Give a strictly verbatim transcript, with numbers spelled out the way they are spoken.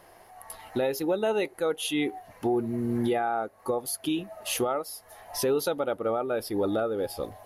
La desigualdad de Cauchy-Bunyakovsky-Schwarz se usa para probar la desigualdad de Bessel.